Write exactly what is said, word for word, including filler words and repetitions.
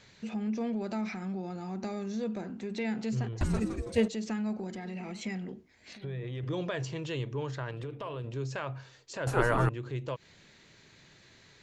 从中国到韩国，然后到日本，就这样，这三嗯，这这三个国家这条线路。对，也不用办签证，也不用啥，你就到了你就下下船，然后你就可以到。